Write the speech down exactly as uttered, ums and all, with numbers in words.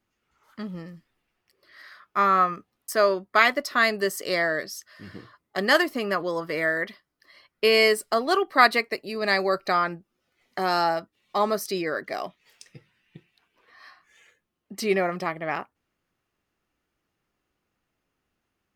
Mhm. Um, so by the time this airs, mm-hmm. another thing that will have aired is a little project that you and I worked on uh, almost a year ago. Do you know what I'm talking about?